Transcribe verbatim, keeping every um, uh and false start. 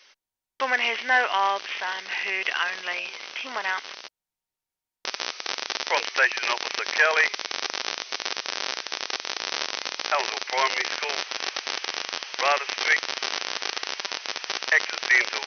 Woman has no obs, um, heard only. ten one out. From Station Officer Kelly. Townsville Primary School. Rada Street. Accidental